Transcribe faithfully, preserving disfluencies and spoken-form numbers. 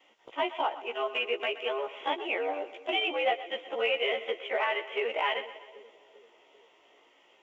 I thought, you know, maybe it might be a little sunnier out. But anyway, that's just the way it is. It's your attitude. Attitude.